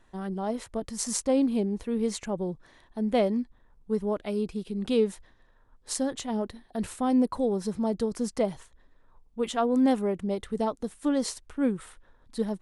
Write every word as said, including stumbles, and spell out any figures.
in life but to sustain him through his trouble, and then, with what aid he can give, search out and find the cause of my daughter's death, which I will never admit without the fullest proof to have